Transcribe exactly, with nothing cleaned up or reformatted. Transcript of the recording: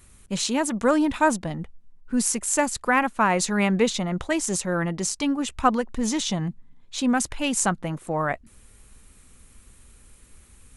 If she has a brilliant husband, whose success gratifies her ambition and places her in a distinguished public position, she must pay something for it.